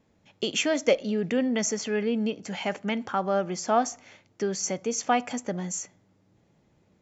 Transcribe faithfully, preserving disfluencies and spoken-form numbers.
It shows that you don't necessarily need to have manpower resource to satisfy customers